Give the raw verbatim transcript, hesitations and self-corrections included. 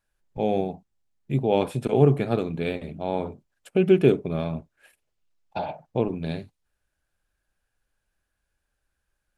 어, 이거 와, 진짜 어렵긴 하다, 근데. 어, 철빌 때였구나. 아, 어렵네.